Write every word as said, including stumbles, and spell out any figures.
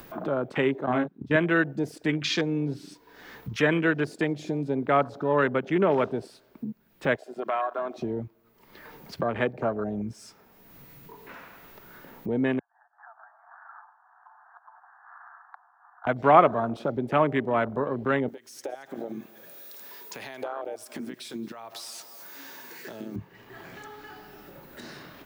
uh, take on it. Gender distinctions, gender distinctions in God's glory. But you know what this text is about, don't you? It's about head coverings. Women. I brought a bunch. I've been telling people I bring a big stack of them to hand out as conviction drops. Um,